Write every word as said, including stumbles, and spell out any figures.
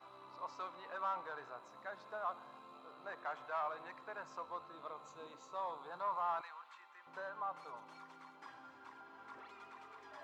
z osobní evangelizace. Každá, ne každá, ale některé soboty v roce jsou věnovány určitým tématům.